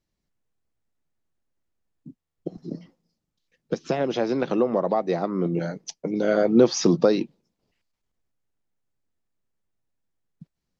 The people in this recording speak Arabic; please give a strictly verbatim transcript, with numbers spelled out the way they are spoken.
بس احنا مش عايزين نخليهم ورا بعض يا عم، ن- نفصل طيب.